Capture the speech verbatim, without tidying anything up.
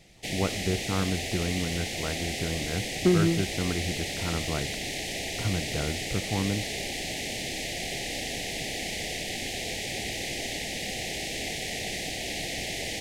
what this arm is doing when this leg is doing this, mm-hmm. versus somebody who just kind of like, kind of does performance.